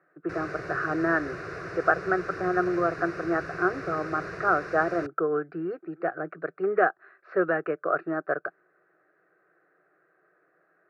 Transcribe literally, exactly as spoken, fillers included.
Di bidang pertahanan, Departemen Pertahanan mengeluarkan pernyataan bahwa Marskal Darren Goldie tidak lagi bertindak sebagai koordinator